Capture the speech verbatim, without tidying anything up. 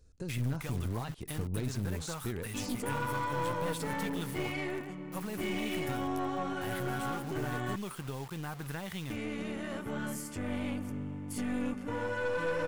There's nothing like it for raising your spirits. Deze keer een van onze beste artikelen voor. Aflevering negentien. Eigenaarswoordboerderijen ondergedoken naar bedreigingen.